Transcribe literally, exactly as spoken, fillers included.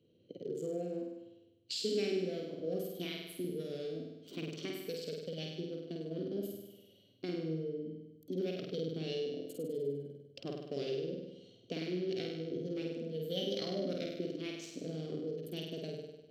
so schillernde, großherzige, fantastische, kreative Person ist. Ähm, die gehört auf jeden Fall zu den Top-Rollen. Dann ähm, jemand, der mir sehr die Augen geöffnet hat äh, und mir gezeigt hat, dass